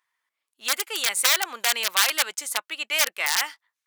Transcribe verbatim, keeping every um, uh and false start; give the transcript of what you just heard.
எதுக்கு என் சேலை முந்தானைய வாயில வச்சு சப்பிக்கிட்டே இருக்க?